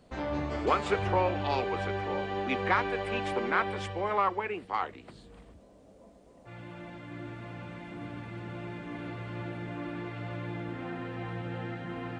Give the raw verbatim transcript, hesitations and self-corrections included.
Once a troll, always a troll. We've got to teach them not to spoil our wedding parties.